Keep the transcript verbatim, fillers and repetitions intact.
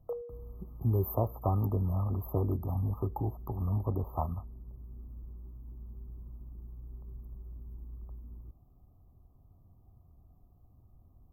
Les sages-femmes demeurent le seul et dernier recours pour nombre de femmes.